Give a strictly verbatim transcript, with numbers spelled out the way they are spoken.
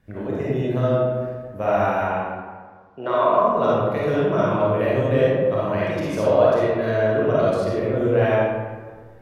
gũi với thiên nhiên hơn, và nó là một cái hướng mà mọi người đang hướng đến. Và hồi nãy cái chỉ số ở trên lúc mà đầu chương trình đưa ra